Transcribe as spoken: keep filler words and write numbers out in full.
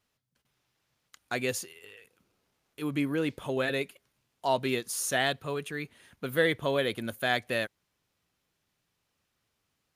I guess it would be really poetic, albeit sad poetry, but very poetic in the fact that